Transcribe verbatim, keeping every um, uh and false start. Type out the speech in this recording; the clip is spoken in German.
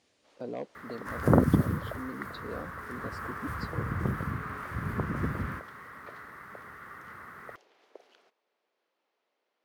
erlaubten dem amerikanischen Militär, in das Gebiet zurückzukehren.